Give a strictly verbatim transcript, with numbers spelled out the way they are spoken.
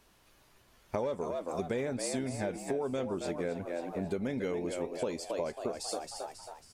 However, the band soon had four members again, and Domingo was replaced by Chris.